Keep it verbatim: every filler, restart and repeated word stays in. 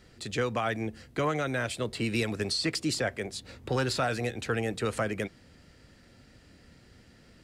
to Joe Biden going on national T V and within sixty seconds politicizing it and turning it into a fight against